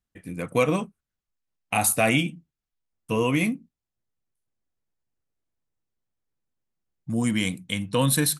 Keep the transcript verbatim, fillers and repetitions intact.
¿De acuerdo? Hasta ahí, ¿todo bien? Muy bien. Entonces,